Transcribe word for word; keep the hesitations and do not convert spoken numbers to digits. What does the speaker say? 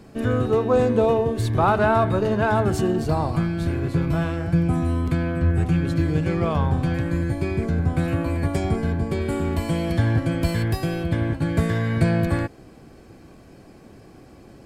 Through the window, spied Albert in Alice's arms. He was a man, but he was doing her wrong.